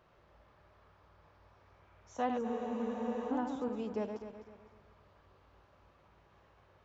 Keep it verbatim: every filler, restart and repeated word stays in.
салют нас увидят